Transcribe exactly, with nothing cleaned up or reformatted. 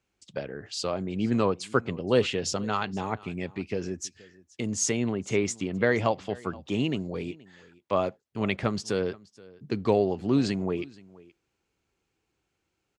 better. So, I mean, even though it's freaking delicious, I'm not knocking it because it's insanely tasty and very helpful for gaining weight. But when it comes to the goal of losing weight,